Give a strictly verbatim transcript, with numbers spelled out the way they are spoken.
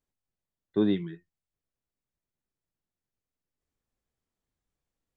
Tú dime.